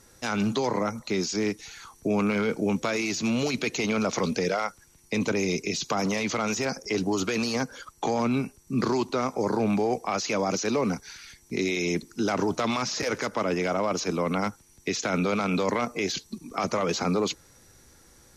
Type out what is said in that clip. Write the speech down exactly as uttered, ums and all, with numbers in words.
Andorra, que es eh, un, un país muy pequeño en la frontera entre España y Francia, el bus venía con ruta o rumbo hacia Barcelona. Eh, la ruta más cerca para llegar a Barcelona, estando en Andorra, es atravesando los